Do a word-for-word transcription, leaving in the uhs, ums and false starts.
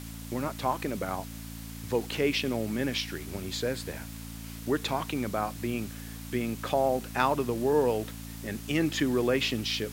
We're not talking about vocational ministry when he says that. We're talking about being, being called out of the world and into relationship